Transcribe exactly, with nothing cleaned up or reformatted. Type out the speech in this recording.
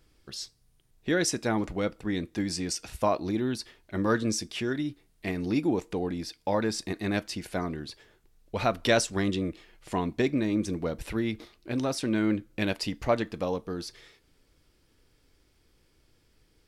Here I sit down with Web three enthusiasts, thought leaders, emerging security and legal authorities, artists, and N F T founders. We'll have guests ranging from big names in Web three and lesser known N F T project developers.